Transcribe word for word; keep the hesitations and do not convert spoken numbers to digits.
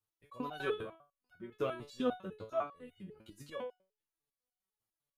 このラジオでは旅人は日常だったりとか日々の気づきを